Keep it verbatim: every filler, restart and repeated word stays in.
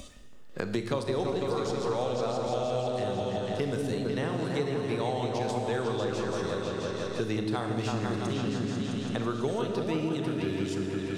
Uh, because the old verses are all about Paul and Timothy. Now we're getting beyond just their relationship to the entire missionary team. And we're going to be introduced